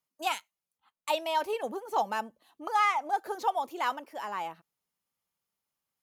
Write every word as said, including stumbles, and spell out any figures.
เนี่ยไอเมลที่หนูเพิ่งส่งมาเมื่อเมื่อครึ่งชั่วโมงที่แล้วมันคืออะไรอะคะ